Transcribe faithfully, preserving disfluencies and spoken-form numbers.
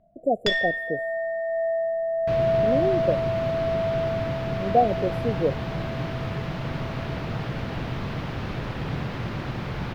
Cât ați urcat sus? Înainte? Da, pe sigur.